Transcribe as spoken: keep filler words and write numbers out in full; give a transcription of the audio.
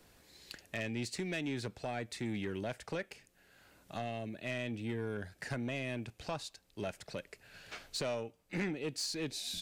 And these two menus apply to your left click um, and your command plus left click. So it's it's